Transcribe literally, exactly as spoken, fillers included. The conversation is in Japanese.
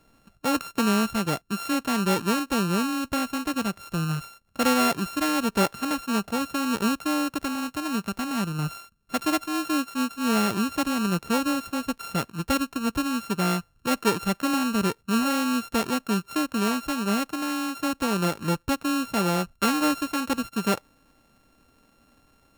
大きく値を下げ、いっしゅうかんで よんてんよんにパーセント 下落しています。これはイスラエルとハマスの交渉に影響を受けたものとの見方もあります。はちがつにじゅういちにちにはイーサリアムの共同創設者ビタリク・ブテリン氏が約ひゃくまんドル、日本円にして約いちおくよんせんごひゃくまんえん相当のろっぴゃくイーサを連合資産取引所